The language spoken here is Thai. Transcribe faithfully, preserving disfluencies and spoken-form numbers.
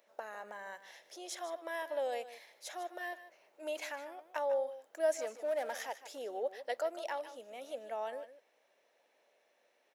ปลามาพี่ชอบมากเลยชอบมากมีทั้งเอาเกลือสีชมพูเนี่ยมาขัดผิวแล้วก็มีเอาหินเนี่ยหินร้อน